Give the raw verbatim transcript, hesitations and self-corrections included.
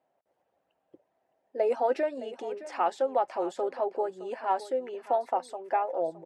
你可將意見、查詢或投訴透過以下書面方法送交我們。